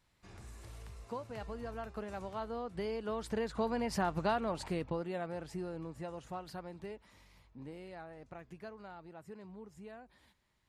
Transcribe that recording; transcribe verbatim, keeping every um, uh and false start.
COPE ha podido hablar con el abogado de los tres jóvenes afganos que podrían haber sido denunciados falsamente de eh, practicar una violación en Murcia.